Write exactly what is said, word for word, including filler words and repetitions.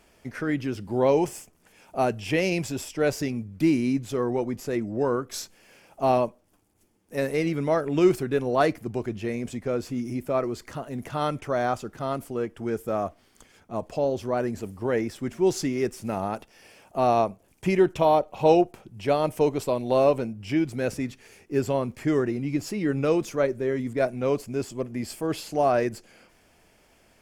encourages growth. Uh, James is stressing deeds, or what we'd say works. Uh, and, and even Martin Luther didn't like the book of James because he, he thought it was con- in contrast or conflict with uh, uh, Paul's writings of grace, which we'll see it's not. Uh, Peter taught hope, John focused on love, and Jude's message is on purity. And you can see your notes right there. You've got notes, and this is what these first slides